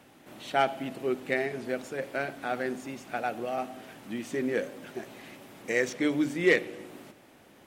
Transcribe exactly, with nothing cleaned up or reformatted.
chapitre quinze, versets un à vingt-six, à la gloire du Seigneur. Est-ce que vous y êtes?